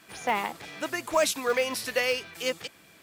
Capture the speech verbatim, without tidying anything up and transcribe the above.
Sad. The big question remains today, if